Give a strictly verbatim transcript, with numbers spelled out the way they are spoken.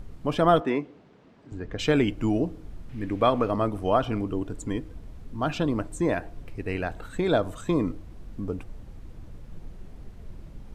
כמו שאמרתי, זה קשה לאיתור, מדובר ברמה גבוהה של מודעות עצמית. מה שאני מציע כדי להתחיל להבחין